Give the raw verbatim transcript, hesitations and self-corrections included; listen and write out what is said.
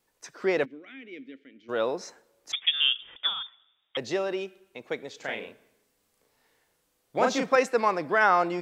to create a variety of different drills, agility and quickness training. Once you place them on the ground, you